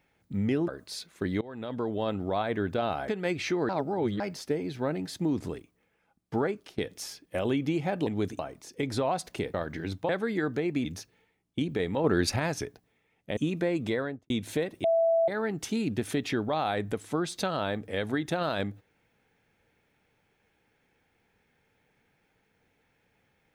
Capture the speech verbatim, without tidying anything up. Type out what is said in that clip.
Millions for your number one ride or die can make sure our ride stays running smoothly. Brake kits, L E D headlamp with lights, exhaust kit, chargers, whatever your baby needs, eBay Motors has it. An eBay Guaranteed Fit is guaranteed to fit your ride the first time, every time.